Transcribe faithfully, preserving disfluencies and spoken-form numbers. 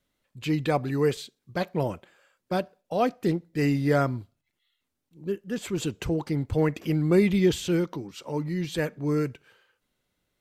G W S backline. But I think the um, th- this was a talking point in media circles. I'll use that word